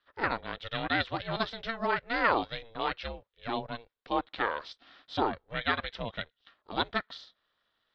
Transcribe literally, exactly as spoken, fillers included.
And I'm going to do it as what you're listening to right now, the Nigel Yalden Podcast. So, we're going to be talking Olympics,